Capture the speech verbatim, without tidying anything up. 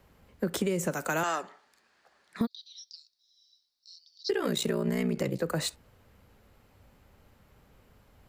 の綺麗さだから、本当になんかもちろん後ろをね見たりとかして